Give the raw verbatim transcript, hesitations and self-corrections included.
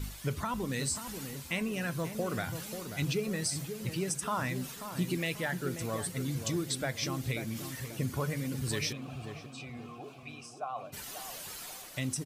The problem is, any N F L quarterback, and Jameis, if he has time, he can make accurate throws, and you do expect Sean Payton can put him in a position to be solid. And to